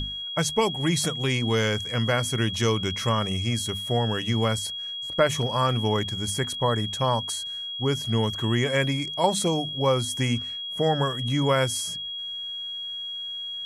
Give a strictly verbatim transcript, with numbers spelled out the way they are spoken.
I spoke recently with Ambassador Joe Detrani. He's the former U S Special Envoy to the six-party talks with North Korea, and he also was the former U S